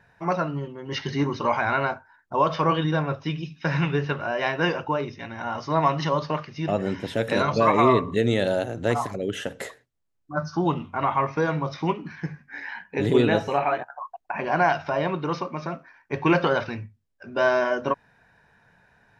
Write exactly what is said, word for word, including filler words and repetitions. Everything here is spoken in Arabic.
عامة م- مش كتير بصراحة، يعني أنا أوقات فراغي دي لما بتيجي فاهم بتبقى يعني ده بيبقى كويس، يعني أنا أصلا ما عنديش أوقات فراغ اه، كتير. ده انت لأن شكلك أنا بقى ايه بصراحة الدنيا دايسة على وشك. مدفون، انا حرفيا مدفون. ليه الكليه بس؟ الصراحه يعني حاجه، انا في ايام الدراسه مثلا الكليه بتبقى داخلين بدراسه